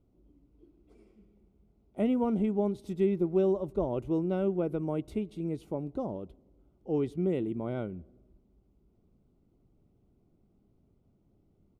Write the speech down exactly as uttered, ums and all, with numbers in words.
Anyone who wants to do the will of God will know whether my teaching is from God or is merely my own.